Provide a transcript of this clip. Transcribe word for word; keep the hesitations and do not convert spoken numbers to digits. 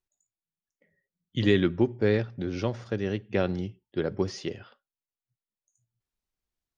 Il est le beau-père de Jean-Frédéric Garnier de La Boissière.